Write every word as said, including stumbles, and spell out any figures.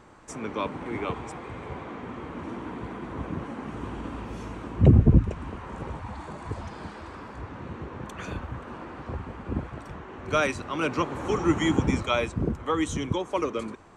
It's in the glob. Here we go. Guys, I'm gonna drop a full review for these guys very soon. Go follow them.